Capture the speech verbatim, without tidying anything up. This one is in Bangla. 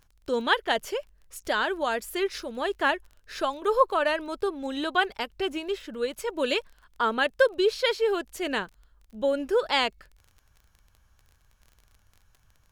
তোমার কাছে স্টার ওয়ার্সের সময়কার সংগ্রহ করার মতো মূল্যবান একটা জিনিস রয়েছে বলে আমার তো বিশ্বাসই হচ্ছে না। বন্ধু এক